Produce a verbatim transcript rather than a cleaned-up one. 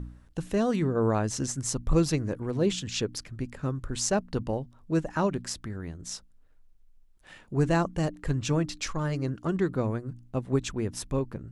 The failure arises in supposing that relationships can become perceptible without experience, without that conjoint trying and undergoing of which we have spoken.